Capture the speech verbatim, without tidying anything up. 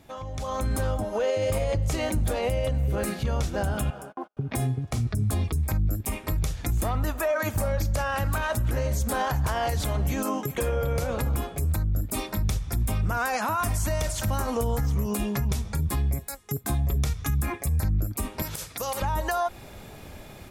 Don't wanna wait in vain for your love. From the very first time I placed my eyes on you, girl, my heart says follow through. But I know